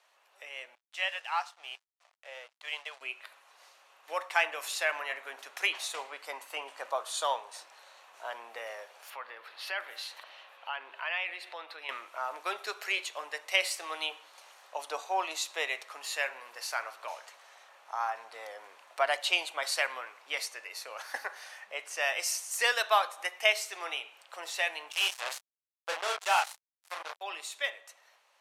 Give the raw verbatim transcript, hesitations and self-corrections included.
um, Jed had asked me uh, during the week what kind of sermon you're going to preach, so we can think about songs and uh, for the service. And, and I respond to him, I'm going to preach on the testimony of the Holy Spirit concerning the Son of God. And um, but I changed my sermon yesterday, so it's uh, it's still about the testimony concerning Jesus, but not just from the Holy Spirit.